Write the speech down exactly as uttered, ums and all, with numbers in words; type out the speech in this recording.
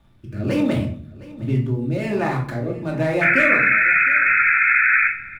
להתעלם מהם, בדומה להכרות מדעי הטבע.